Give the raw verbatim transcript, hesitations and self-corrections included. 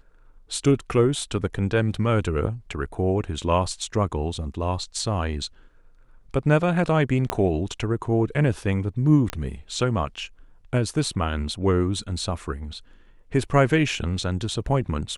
stood close to the condemned murderer to record his last struggles and last sighs, but never had I been called to record anything that moved me so much as this man's woes and sufferings, his privations and disappointments